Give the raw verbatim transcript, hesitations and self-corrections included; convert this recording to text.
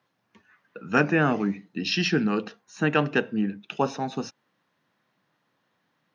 vingt et un rue des Chichenottes, cinquante-quatre mille trois cent soixante.